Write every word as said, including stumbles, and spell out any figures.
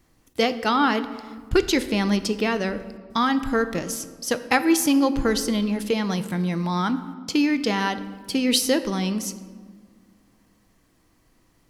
That God put your family together on purpose. So every single person in your family, from your mom to your dad to your siblings,